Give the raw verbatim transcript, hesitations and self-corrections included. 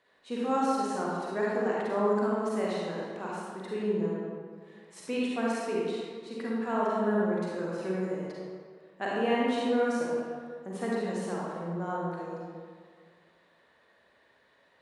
She forced herself to recollect all the conversation that had passed between them. Speech by speech, she compelled her memory to go through with it. At the end, she rose up and centered herself in melancholy.